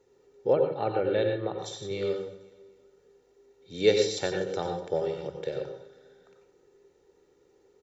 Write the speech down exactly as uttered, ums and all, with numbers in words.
What are the landmarks near Yes Chinatown Point Hotel?